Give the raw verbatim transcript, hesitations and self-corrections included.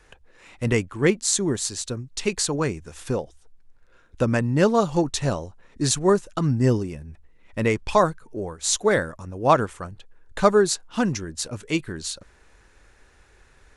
and a great sewer system takes away the filth. The Manila Hotel is worth a million, and a park or square on the waterfront covers hundreds of acres.